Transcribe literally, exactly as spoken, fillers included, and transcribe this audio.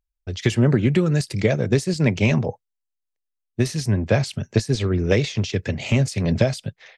Because remember, you're doing this together. This isn't a gamble. This is an investment. This is a relationship enhancing investment.